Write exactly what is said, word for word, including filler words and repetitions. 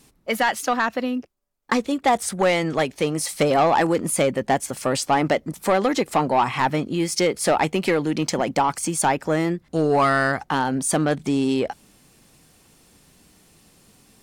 Is that still happening? I think that's when like things fail. I wouldn't say that that's the first line, but for allergic fungal, I haven't used it. So I think you're alluding to like doxycycline or um, some of the